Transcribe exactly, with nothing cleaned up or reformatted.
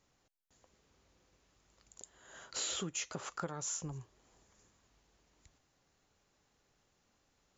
сучка в красном